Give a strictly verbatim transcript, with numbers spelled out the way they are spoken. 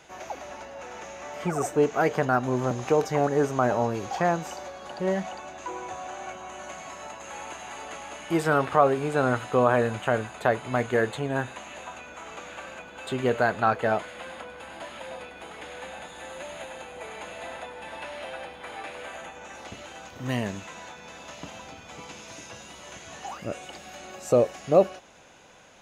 He's asleep. I cannot move him. Jolteon is my only chance here. He's gonna probably he's gonna go ahead and try to attack my Giratina to get that knockout. Man. So nope.